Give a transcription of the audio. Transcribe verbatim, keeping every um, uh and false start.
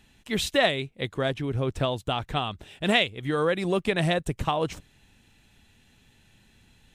your stay at graduate hotels dot com. And hey, if you're already looking ahead to college